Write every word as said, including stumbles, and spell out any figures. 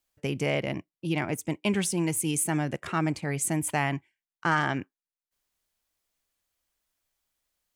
they did. And, you know, it's been interesting to see some of the commentary since then. Um,